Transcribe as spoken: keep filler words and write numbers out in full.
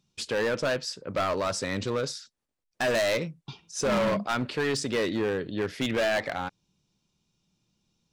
stereotypes about Los Angeles, L A. So mm-hmm. I'm curious to get your, your feedback on